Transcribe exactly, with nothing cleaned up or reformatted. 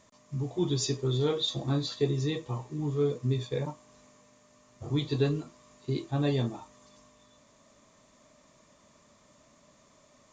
Beaucoup de ces puzzles sont industrialisés par Uwe Meffer, Witeden et Hanayama.